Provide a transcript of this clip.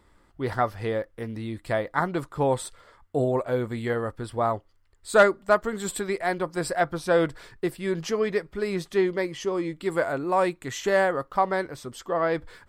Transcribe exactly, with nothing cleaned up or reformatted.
we have here in the U K, and of course all over Europe as well. So that brings us to the end of this episode. If you enjoyed it, please do make sure you give it a like, a share, a comment, a subscribe,